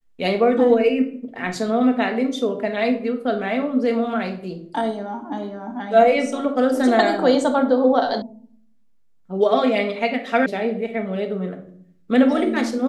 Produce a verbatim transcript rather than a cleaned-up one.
يعني برضه هو ايوه ايه، عشان هو ما اتعلمش، هو كان عايز يوصل معاهم زي ما هم عايزين. ايوه ايوه ايوه فهي بتقول له بالظبط. خلاص ودي حاجه انا. كويسه برضو هو. هو اه يعني حاجه اتحرك، مش عايز يحرم ولاده منها. ما انا بقول لك ايوه عشان هو